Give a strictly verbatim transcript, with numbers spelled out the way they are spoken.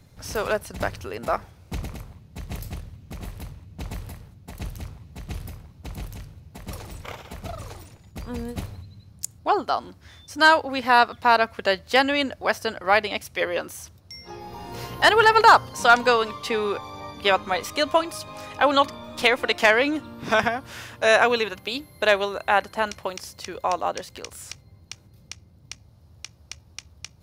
So let's head back to Linda. Mm. Well done. So now we have a paddock with a genuine Western riding experience. And we leveled up! So I'm going to give out my skill points. I will not care for the carrying. uh, I will leave that be, but I will add ten points to all other skills.